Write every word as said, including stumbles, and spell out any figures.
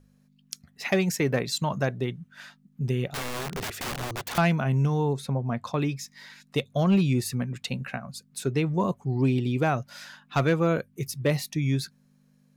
Having said that, it's not that they they are they fail all the time. I know some of my colleagues, they only use cement retained crowns, so they work really well. However, it's best to use